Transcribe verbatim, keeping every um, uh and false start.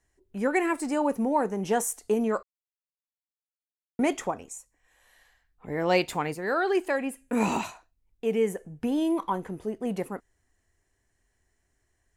you're going to have to deal with more than just in your mid-twenties or your late twenties or your early thirties. Ugh. It is being on completely different